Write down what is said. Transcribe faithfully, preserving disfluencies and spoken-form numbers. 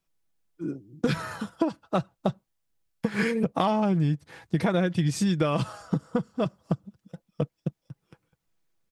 啊，你你看的还挺细的。